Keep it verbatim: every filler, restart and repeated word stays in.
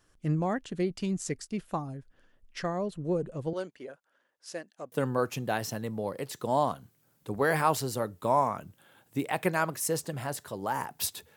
In March of eighteen sixty-five, Charles Wood of Olympia sent up their merchandise anymore. It's gone. The warehouses are gone. The economic system has collapsed.